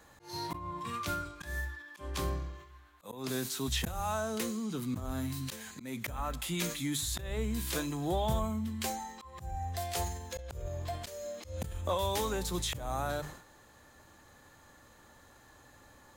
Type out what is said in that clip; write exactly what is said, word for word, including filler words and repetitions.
Oh, little child of mine, may God keep you safe and warm. Oh, little child.